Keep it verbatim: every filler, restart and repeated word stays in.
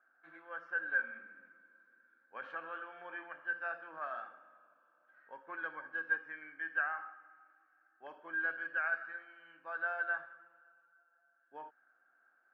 وسلم وشر الأمور محدثاتها وكل محدثة بدعة وكل بدعة ضلالة